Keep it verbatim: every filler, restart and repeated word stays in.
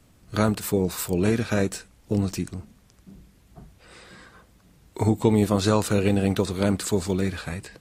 Ruimte voor volledigheid, ondertitel. Hoe kom je van zelfherinnering tot ruimte voor volledigheid?